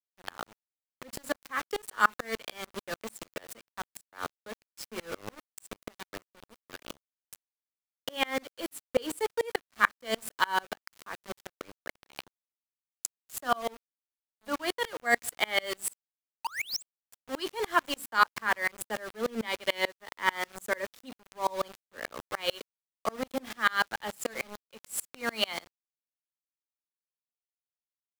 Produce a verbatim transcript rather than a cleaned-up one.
um, which is a practice offered in Yoga Sutras. It comes from book two, Sutra number twenty-three. And it's basically the practice of cognitive reframing. So the way that it works is we can have these thought patterns that are really negative and sort of keep rolling through, right? Or we can have a certain experience